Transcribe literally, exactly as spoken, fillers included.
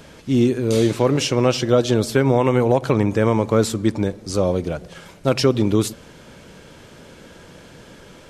i informišemo naše građane o svemu onome, o lokalnim temama koje su bitne za ovaj grad. Znači od industrije,